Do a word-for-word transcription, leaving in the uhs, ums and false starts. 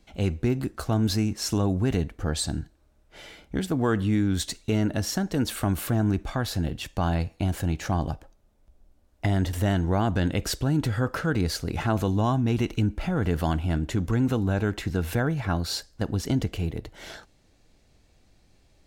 A big, clumsy, slow-witted person. Here's the word used in a sentence from Framley Parsonage by Anthony Trollope. And then Robin explained to her courteously how the law made it imperative on him to bring the letter to the very house that was indicated.